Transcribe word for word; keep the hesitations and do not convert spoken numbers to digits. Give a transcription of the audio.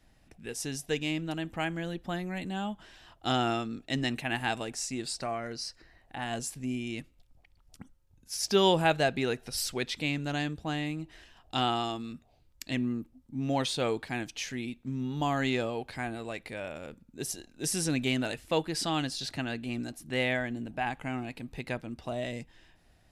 this is the game that I'm primarily playing right now. Um, and then kind of have like Sea of Stars as the, still have that be like the Switch game that I'm playing. Um, and more so kind of treat Mario kind of like a, this, this isn't a game that I focus on. It's just kind of a game that's there and in the background and I can pick up and play.